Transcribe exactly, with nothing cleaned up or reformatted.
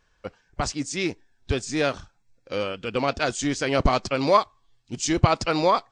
Parce qu'il dit, de dire, euh, de demander à Dieu, Seigneur, pardonne-moi, ou Dieu, pardonne-moi,